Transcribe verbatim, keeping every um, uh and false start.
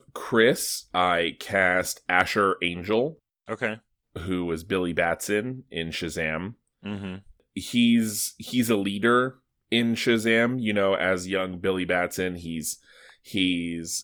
Chris, I cast Asher Angel. Okay. Who was Billy Batson in Shazam. Mm-hmm. He's he's a leader in Shazam, you know, as young Billy Batson. He's he's